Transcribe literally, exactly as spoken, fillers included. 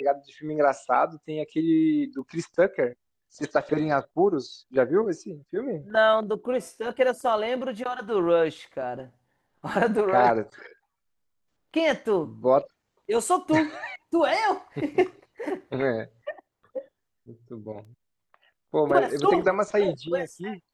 pegada de filme engraçado. Tem aquele do Chris Tucker, Sexta-feira em Apuros. Já viu esse filme? Não, do Chris Tucker eu só lembro de Hora do Rush, cara. Hora do Rush. Cara, quem é tu? Bota... Eu sou tu. Tu é eu? É. Muito bom. Pô, mas eu vou ter que dar uma saidinha aqui.